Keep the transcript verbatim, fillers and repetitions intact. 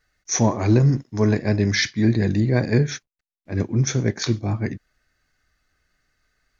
Vor allem wolle er dem Spiel der Ligaelf eine unverwechselbare Identität geben.